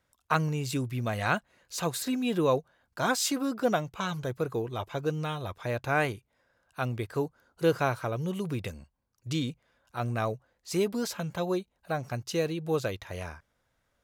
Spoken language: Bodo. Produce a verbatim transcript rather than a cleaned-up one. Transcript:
आंनि जिउ बीमाया सावस्रि मिरुआव गासिबो गोनां फाहामथायफोरखौ लाफागोन ना लाफायाथाय! आं बेखौ रोखा खालामनो लुबैदों दि आंनाव जेबो सानथावै रांखान्थियारि बजाय थाया।